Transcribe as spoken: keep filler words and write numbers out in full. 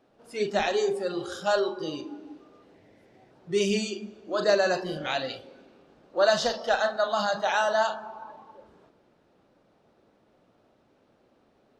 في تعريف الخلق به ودلالتهم عليه. ولا شك أن الله تعالى